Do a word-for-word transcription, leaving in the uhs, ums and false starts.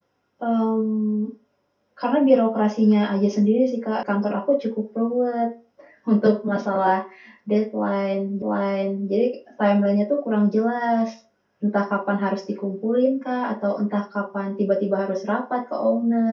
Mmm, karena birokrasinya aja sendiri sih, Kak, kantor aku cukup ruwet untuk masalah deadline jadi timeline-nya tuh kurang jelas, entah kapan harus dikumpulin kah, atau entah kapan tiba-tiba harus rapat ke owner.